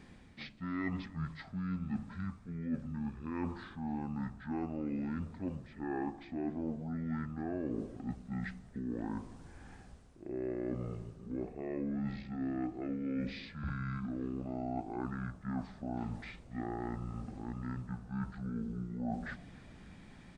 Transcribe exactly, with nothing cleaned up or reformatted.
stands between the people of New Hampshire and a general income tax, I don't really know at this point. Um, well, how is an L L C owner any different than an individual who works